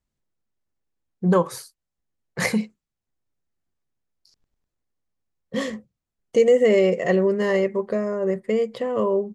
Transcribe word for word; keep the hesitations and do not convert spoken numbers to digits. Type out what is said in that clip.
Dos. ¿Tienes eh, alguna época de fecha o